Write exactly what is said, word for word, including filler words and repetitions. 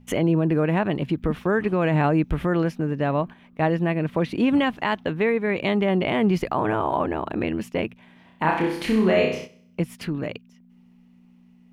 anyone to go to heaven. If you prefer to go to hell, you prefer to listen to the devil, God is not going to force you. Even if at the very, very end, end, end, you say, oh no, oh no, I made a mistake. After it's too late, it's too late.